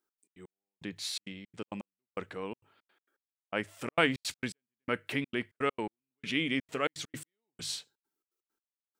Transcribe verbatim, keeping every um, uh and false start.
You did see that on the Lupercal I thrice presented him a kingly throne, which he did thrice refuse.